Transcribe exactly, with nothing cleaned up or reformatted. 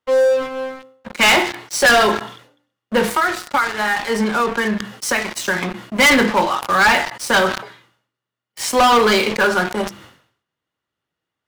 Okay, so the first part of that is an open second string, then the pull off, alright? So slowly it goes like this.